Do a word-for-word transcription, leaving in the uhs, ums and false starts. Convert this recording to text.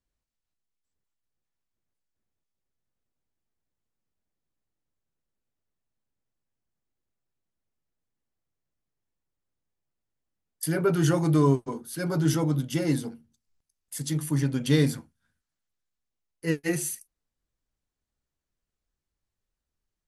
Você lembra do jogo do, você lembra do jogo do Jason? Você tinha que fugir do Jason? Esse,